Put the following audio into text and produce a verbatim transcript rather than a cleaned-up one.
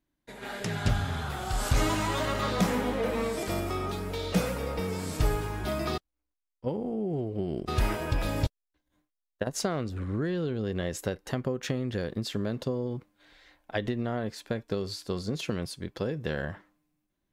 Oh, that sounds really, really nice. That tempo change, uh, instrumental. I did not expect those those instruments to be played there.